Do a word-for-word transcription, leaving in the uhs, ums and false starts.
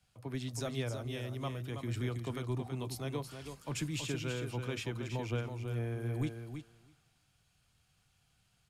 powiedzieć zamiera. Nie, nie mamy tu jakiegoś wyjątkowego ruchu nocnego. Oczywiście, że w okresie być może